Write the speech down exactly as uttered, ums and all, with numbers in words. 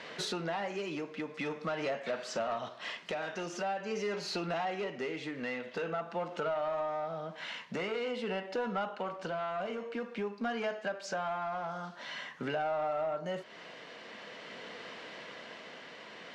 सुनाइए, yup yup yup, Marie attrape ça. Quand tout sera désir, sonaille, déjeuner te m'apportera. Déjeuner te m'apportera. Yup yup yup, Marie attrape ça. V'là ne